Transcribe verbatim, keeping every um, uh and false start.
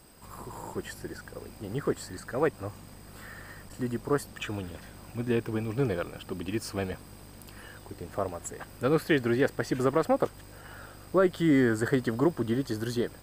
хочется рисковать. Не, не хочется рисковать, но люди просят, почему нет. Мы для этого и нужны, наверное, чтобы делиться с вами какой-то информацией. До новых встреч, друзья. Спасибо за просмотр. Лайки, заходите в группу, делитесь с друзьями.